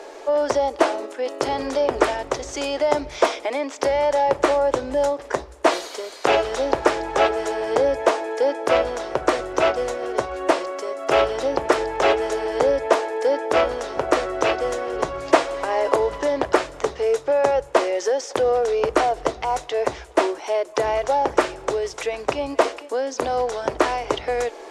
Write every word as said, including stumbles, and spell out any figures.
And I'm pretending not to see them, and instead I pour the milk. I open up the paper, there's a story of an actor who had died while he was drinking. It was no one I had heard.